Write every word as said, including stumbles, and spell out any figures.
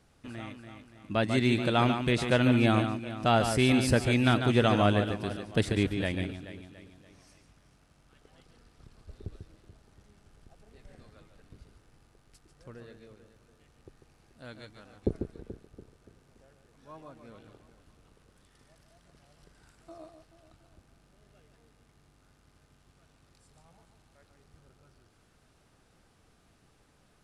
बाजीरी कलाम पेश करनगियां तासीन सकीना गुजरा वाले तशरीफ लाएंगे। थोड़े जगह आगे कर